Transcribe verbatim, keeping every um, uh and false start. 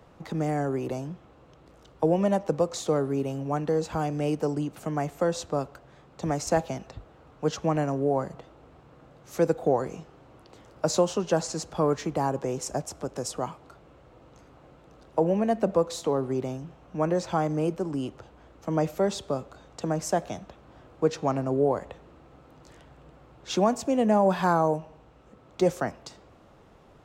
Chimera reading. A woman at the bookstore reading wonders how I made the leap from my first book to my second, which won an award. For the Quarry, a social justice poetry database at Split This Rock. A woman at the bookstore reading wonders how I made the leap from my first book to my second, which won an award. She wants me to know how different